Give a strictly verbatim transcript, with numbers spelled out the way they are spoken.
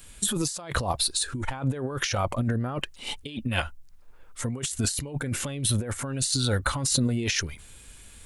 These were the Cyclopses, who had their workshop under Mount Aetna, from which the smoke and flames of their furnaces are constantly issuing.